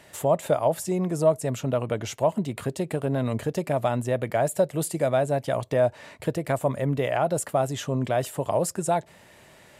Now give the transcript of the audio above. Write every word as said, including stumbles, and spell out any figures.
Sofort für Aufsehen gesorgt. Sie haben schon darüber gesprochen. Die Kritikerinnen und Kritiker waren sehr begeistert. Lustigerweise hat ja auch der Kritiker vom M D R das quasi schon gleich vorausgesagt.